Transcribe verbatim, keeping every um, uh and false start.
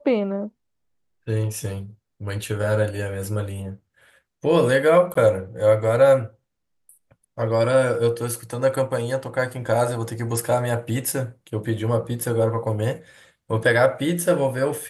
pena. Sim, sim. Mantiveram ali a mesma linha. Pô, legal, cara. Eu agora, agora eu tô escutando a campainha tocar aqui em casa. Eu vou ter que buscar a minha pizza, que eu pedi uma pizza agora pra comer. Vou pegar a pizza, vou ver o